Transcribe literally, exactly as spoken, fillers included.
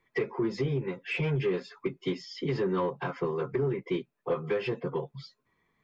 The cuisine changes with the seasonal availability of vegetables.